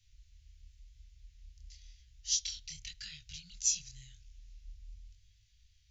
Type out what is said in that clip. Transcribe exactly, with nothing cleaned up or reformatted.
что ты такая примитивная